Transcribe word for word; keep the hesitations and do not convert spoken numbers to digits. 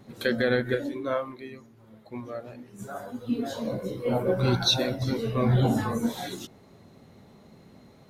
bikagaragaza intambwe yo kumara urwikekwe nk'uko Prof.